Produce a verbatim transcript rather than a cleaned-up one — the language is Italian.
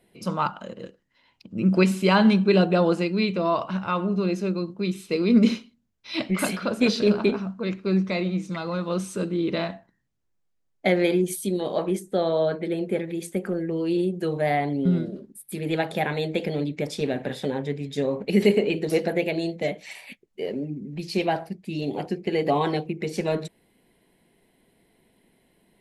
insomma, eh, in questi anni in cui l'abbiamo seguito ha ha avuto le sue conquiste, quindi qualcosa ce Sì. l'ha, quel, quel carisma, come posso dire. È verissimo, ho visto delle interviste con lui dove Mm. mh, si vedeva chiaramente che non gli piaceva il personaggio di Joe e dove praticamente ehm, diceva a tutti, a tutte le donne a cui piaceva